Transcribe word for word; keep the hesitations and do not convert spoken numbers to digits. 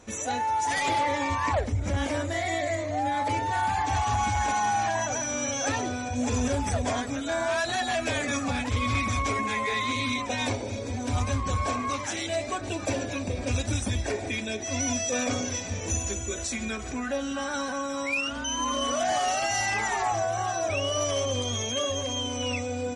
చిన్నప్పుడల్లా